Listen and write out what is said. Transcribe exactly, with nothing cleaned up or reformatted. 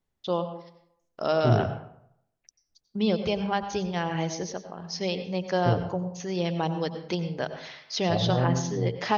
说呃嗯没有电话进啊，还是什么，所以那个嗯，工资也蛮稳定的。虽然说他是哦，看